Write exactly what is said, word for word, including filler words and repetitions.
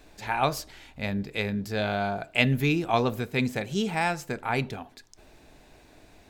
house and, and uh, envy all of the things that he has that I don't.